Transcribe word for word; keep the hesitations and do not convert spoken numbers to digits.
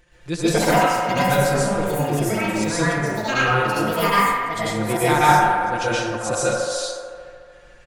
This is the process.